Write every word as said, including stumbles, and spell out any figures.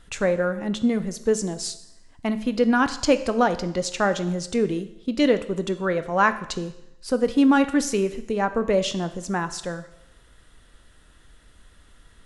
trader and knew his business, and if he did not take delight in discharging his duty, he did it with a degree of alacrity, so that he might receive the approbation of his master.